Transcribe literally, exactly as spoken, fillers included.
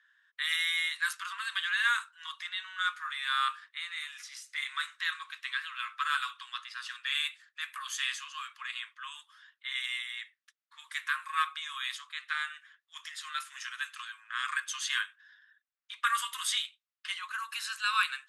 Eh, las personas de mayor edad no tienen una prioridad en el sistema interno que tenga el celular para la automatización de, de procesos o de, por ejemplo, eh, qué tan rápido es o qué tan útil son las funciones dentro de una red social. Y para nosotros sí, que yo creo que esa es la vaina.